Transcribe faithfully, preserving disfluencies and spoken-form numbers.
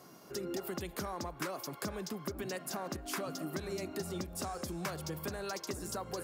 Think different than call my bluff. I'm coming through ripping that Tonka truck. You really ain't this and you talk too much. Been feeling like this since I was